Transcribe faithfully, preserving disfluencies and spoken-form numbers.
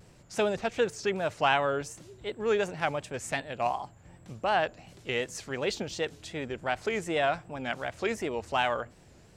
So in the Tetrastigma flowers, it really doesn't have much of a scent at all. But its relationship to the Rafflesia, when that Rafflesia will flower,